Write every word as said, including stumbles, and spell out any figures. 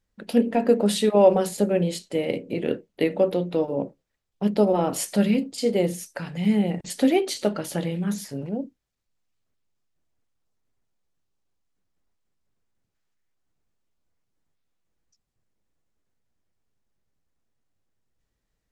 とにかく腰をまっすぐにしているっていうことと、あとはストレッチですかね。ストレッチとかされます？